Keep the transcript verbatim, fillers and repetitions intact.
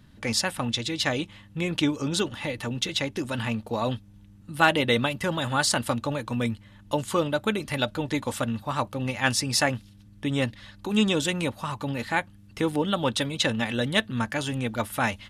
cảnh sát phòng cháy chữa cháy nghiên cứu ứng dụng hệ thống chữa cháy tự vận hành của ông. Và để đẩy mạnh thương mại hóa sản phẩm công nghệ của mình, ông Phương đã quyết định thành lập công ty cổ phần khoa học công nghệ An Sinh Xanh. Tuy nhiên, cũng như nhiều doanh nghiệp khoa học công nghệ khác, thiếu vốn là một trong những trở ngại lớn nhất mà các doanh nghiệp gặp phải